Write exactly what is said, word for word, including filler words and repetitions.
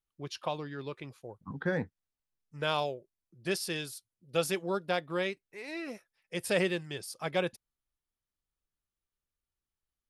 which color you're looking for. Okay. Now, this is, does it work that great? Eh, it's a hit and miss. I got to